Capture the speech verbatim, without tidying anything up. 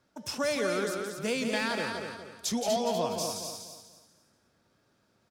Prayers, they matter to all of us.